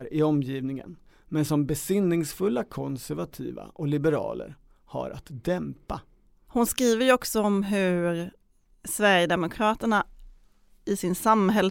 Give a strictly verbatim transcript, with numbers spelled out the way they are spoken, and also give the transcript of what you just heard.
i omgivningen, men som besinningsfulla konservativa och liberaler har att dämpa. Hon skriver ju också om hur Sverigedemokraterna i sin samhälls